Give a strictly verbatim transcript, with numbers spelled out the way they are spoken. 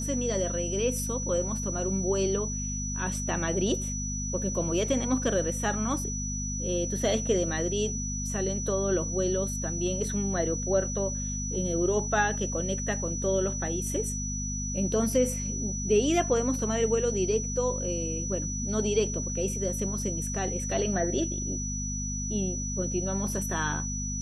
Entonces, mira, de regreso podemos tomar un vuelo hasta Madrid, porque como ya tenemos que regresarnos, eh, tú sabes que de Madrid salen todos los vuelos también, es un aeropuerto en Europa que conecta con todos los países. Entonces, de ida podemos tomar el vuelo directo, eh, bueno, no directo, porque ahí sí te hacemos en escala, escala en Madrid y, y continuamos hasta